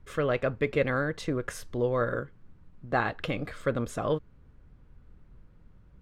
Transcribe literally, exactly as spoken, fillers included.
for like a beginner to explore that kink for themselves.